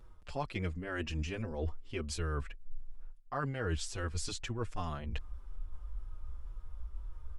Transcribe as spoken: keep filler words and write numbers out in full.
Talking of marriage in general, he observed, "Our marriage service is too refined."